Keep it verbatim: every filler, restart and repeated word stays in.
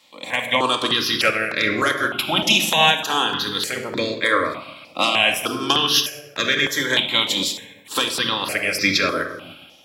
have gone up against each other a record twenty-five times in the Super Bowl era. Uh, it's the most of any two head coaches facing off against each other.